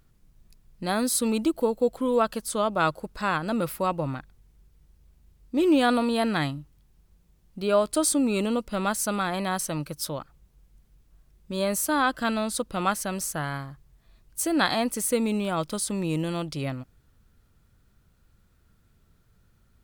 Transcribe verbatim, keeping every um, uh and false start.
Nanso medi kooko kuruwa ketewa baako pa na mafu abɔma. Me nuanom yɛ nan. De ɔtɔ so mmienu no pɛm asɛm a ɛne asɛm ketewa. Mmiɛnsa aka no nso pɛm asɛm saa. Te na ɛnte sɛ me nua ɔtɔ so mmienu no deɛ no.